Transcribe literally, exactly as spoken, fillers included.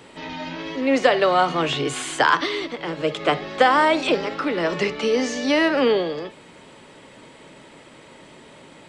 Nous allons arranger ça avec ta taille et la couleur de tes yeux. Mmh.